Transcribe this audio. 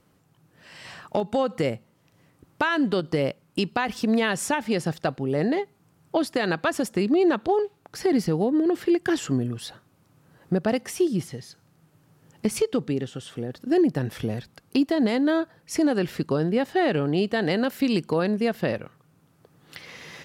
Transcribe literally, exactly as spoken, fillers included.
Οπότε πάντοτε υπάρχει μια ασάφεια σε αυτά που λένε, ώστε ανά πάσα στιγμή να πούν, ξέρεις, εγώ μόνο φιλικά σου μιλούσα. Με παρεξήγησες. Εσύ το πήρες ως φλερτ. Δεν ήταν φλερτ. Ήταν ένα συναδελφικό ενδιαφέρον ή ήταν ένα φιλικό ενδιαφέρον.